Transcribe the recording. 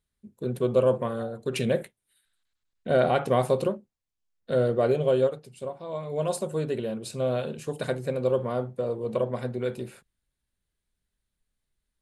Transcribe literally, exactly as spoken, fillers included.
كنت بتدرب مع كوتش هناك. آه، قعدت معاه فتره. آه، بعدين غيرت بصراحه، وانا اصلا في وادي دجله يعني، بس انا شفت حد تاني ادرب معاه، ب- بدرب مع حد دلوقتي في